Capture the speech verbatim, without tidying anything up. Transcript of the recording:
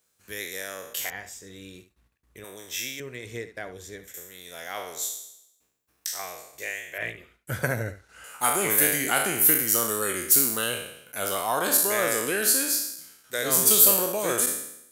Big L, Cassidy. You know, when G Unit hit, that was it for me. Like I was, I was gang banging. I think fifty. I think fifty's underrated too, man. As an artist, bro, man. As a lyricist, that listen to some of the bars.